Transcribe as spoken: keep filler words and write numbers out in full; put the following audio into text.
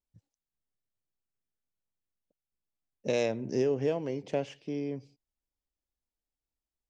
É, eu realmente acho que